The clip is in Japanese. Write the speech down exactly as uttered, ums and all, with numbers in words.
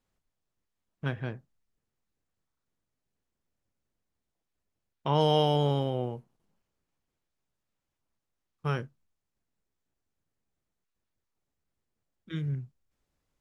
はいはい。ああ、はい。うん。